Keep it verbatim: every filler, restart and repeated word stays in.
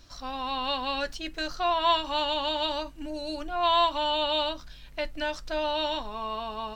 חטיפך מונח את נחתך